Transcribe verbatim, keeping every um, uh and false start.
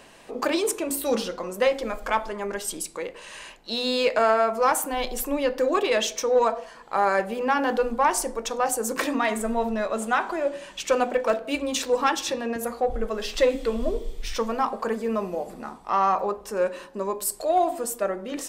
українським суржиком з деякими вкрапленням російської. І, власне, існує теорія, що війна на Донбасі почалася, зокрема, і за мовною ознакою, що, наприклад, північ Луганщини не захоплювали ще й тому, що вона україномовна. А от Новопсков, Старобільськ,